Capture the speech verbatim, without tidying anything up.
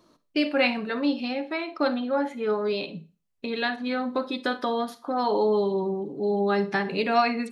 Sí, por ejemplo, mi jefe conmigo ha sido bien. Él ha sido un poquito tosco o, o altanero a veces